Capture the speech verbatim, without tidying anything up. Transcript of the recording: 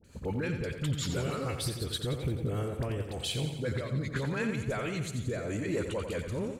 Problème, t'as tout sous la main. Un stéthoscope, un appareil à tension. D'accord, mais quand même, il t'arrive ce qui t'est arrivé il y a trois quatre ans.